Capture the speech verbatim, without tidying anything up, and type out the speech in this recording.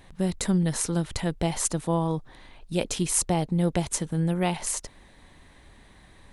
Vertumnus loved her best of all, yet he spared no better than the rest.